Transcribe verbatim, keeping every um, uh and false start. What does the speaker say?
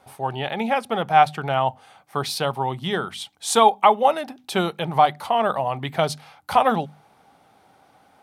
California, and he has been a pastor now for several years. So I wanted to invite Connor on because Connor